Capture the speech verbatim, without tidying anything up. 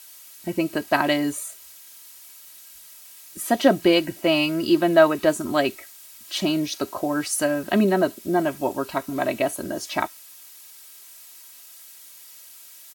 I think that that is such a big thing, even though it doesn't, like, change the course of... I mean, none of, none of what we're talking about, I guess, in this chapter